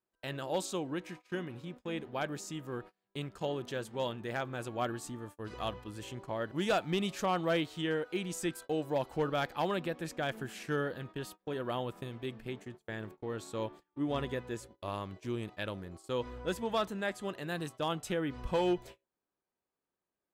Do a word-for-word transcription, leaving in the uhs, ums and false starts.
And also Richard Sherman, he played wide receiver in college as well, and they have him as a wide receiver for the out of position card. We got Minitron right here, eighty-six overall quarterback. I want to get this guy for sure and just play around with him. Big Patriots fan, of course, so we want to get this um Julian Edelman. So let's move on to the next one, and that is Dontari Poe.